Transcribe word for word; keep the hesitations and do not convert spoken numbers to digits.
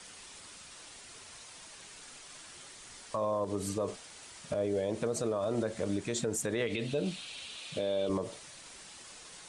اه بالظبط. ايوه، يعني انت مثلا لو عندك ابلكيشن سريع جدا، آه ما